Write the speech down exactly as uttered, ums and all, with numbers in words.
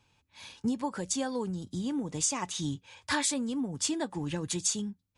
你不可揭露你姨母的下体，她是你母亲的骨肉之亲，